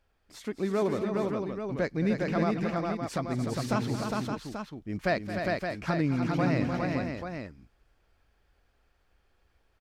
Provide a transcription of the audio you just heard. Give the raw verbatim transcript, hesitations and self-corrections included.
Strictly relevant. In fact, we need to come up with something more subtle. In fact, cunning plan.